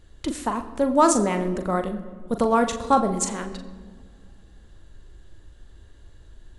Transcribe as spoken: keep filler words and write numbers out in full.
In fact, there was a man in the garden, with a large club in his hand.